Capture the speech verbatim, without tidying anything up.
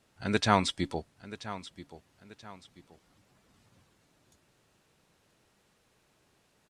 and the townspeople, and the townspeople, and the townspeople.